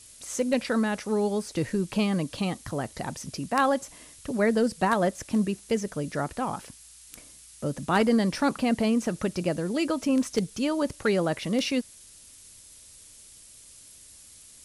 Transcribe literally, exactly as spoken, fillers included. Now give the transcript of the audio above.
signature match rules to who can and can't collect absentee ballots to where those ballots can be physically dropped off. Both the Biden and Trump campaigns have put together legal teams to deal with pre-election issues.